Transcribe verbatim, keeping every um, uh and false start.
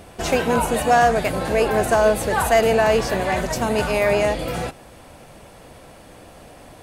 Treatments as well, we're getting great results with cellulite and around the tummy area.